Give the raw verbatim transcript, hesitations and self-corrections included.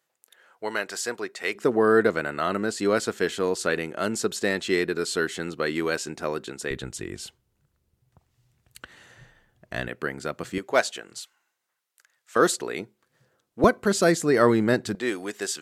We're meant to simply take the word of an anonymous U S official citing unsubstantiated assertions by U S intelligence agencies. And it brings up a few questions. Firstly, what precisely are we meant to do with this